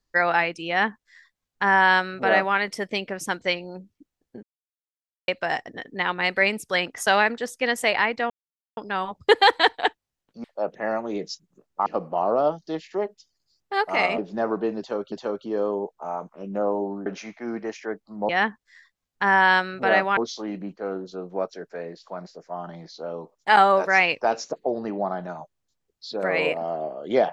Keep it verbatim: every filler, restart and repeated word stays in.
idea. Um, but yeah. I wanted to think of something, but now my brain's blank. So I'm just gonna say I don't, don't know. Apparently, it's Akihabara District. Okay. Uh, I've never been to Tokyo. Tokyo. Um, I know Shinjuku District. Yeah. Um, but yeah, I want mostly because of what's her face, Gwen Stefani. So oh, that's, right. That's the only one I know. So right. uh, yeah.